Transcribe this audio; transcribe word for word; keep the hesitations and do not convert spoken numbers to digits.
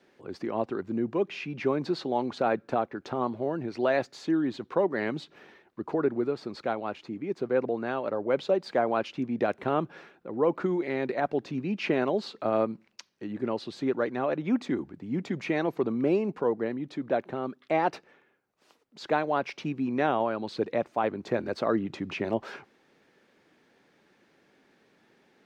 As the author of the new book, she joins us alongside Doctor Tom Horn, his last series of programs recorded with us on Skywatch T V. It's available now at our website, skywatch t v dot com, the Roku and Apple T V channels. Um, you can also see it right now at YouTube, the YouTube channel for the main program, youtube dot com, at Skywatch T V Now. I almost said at five and ten. That's our YouTube channel.